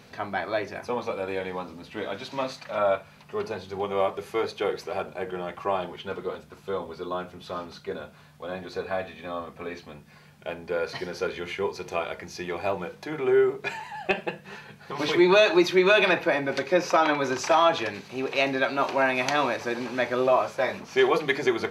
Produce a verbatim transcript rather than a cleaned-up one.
come back later. It's almost like they're the only ones on the street. I just must uh, draw attention to one of our, the first jokes that had Edgar and I crying, which never got into the film, was a line from Simon Skinner when Angel said, "How did you know I'm a policeman?" And uh, Skinner says, "Your shorts are tight, I can see your helmet." Toodaloo. which we were which we were going to put in, but because Simon was a sergeant, he ended up not wearing a helmet, so it didn't make a lot of sense. See, it wasn't because it was a